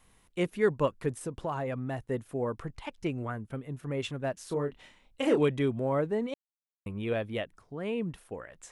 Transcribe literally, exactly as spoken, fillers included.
If your book could supply a method for protecting one from information of that sort, it would do more than anything you have yet claimed for it.